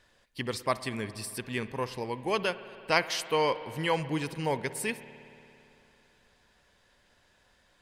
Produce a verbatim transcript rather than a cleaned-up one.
киберспортивных дисциплин прошлого года, так что в нем будет много цифр.